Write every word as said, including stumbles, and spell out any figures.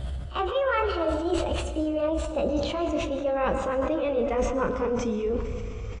Everyone has this experience that you try to figure out something and it does not come to you.